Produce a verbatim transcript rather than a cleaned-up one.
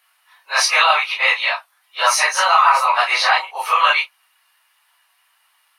Nasqué a la Viquipèdia, i el setze de març del mateix any ho feu la Vic.